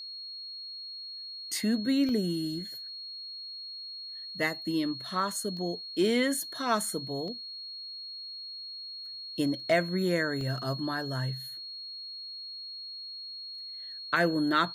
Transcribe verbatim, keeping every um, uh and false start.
to believe that the impossible is possible in every area of my life. I will not